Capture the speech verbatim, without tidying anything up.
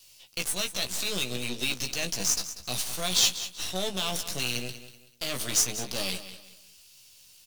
It's like that feeling when you leave the dentist, a fresh, whole mouth clean every single day.